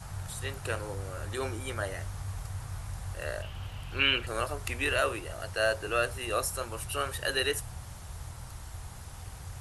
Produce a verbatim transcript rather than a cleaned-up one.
المصريين كانوا ليهم قيمة يعني. امم كان رقم كبير قوي يعني. انت دلوقتي اصلا برشلونة مش قادر يدفع